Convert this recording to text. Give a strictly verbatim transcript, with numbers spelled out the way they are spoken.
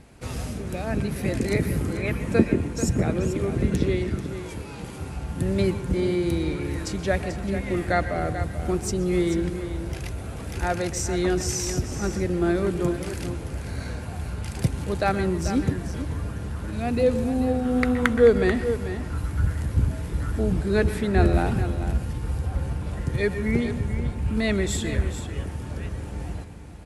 Lá ali ferreta, escalon yo obligé mettre petit jacket pour capable continuer avec séance entraînement. Donc Otamendi, rendez-vous demain pour grande finale là. Et puis, mes messieurs.